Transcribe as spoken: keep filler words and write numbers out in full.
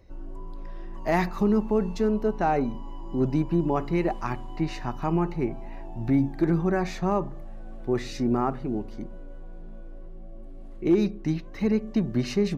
এখনো পর্যন্ত তাই উদীপী মঠের আটটি শাখা মঠে বিগ্রহরা সব পশ্চিমাভিমুখী। এই তীর্থের একটি বিশেষ